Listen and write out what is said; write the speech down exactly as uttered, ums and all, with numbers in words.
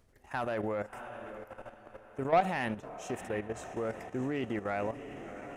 how they work. The right-hand shift levers work the rear derailleur,